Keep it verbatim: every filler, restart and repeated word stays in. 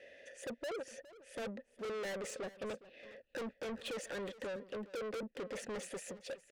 Suppose, said Villa with in a contemptuous undertone, intended to dismiss the subject.